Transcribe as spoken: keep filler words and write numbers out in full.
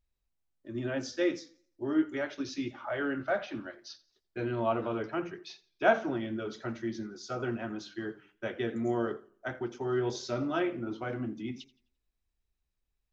In the United States, we're, we actually see higher infection rates than in a lot of other countries. Definitely in those countries in the southern hemisphere that get more equatorial sunlight and those vitamin D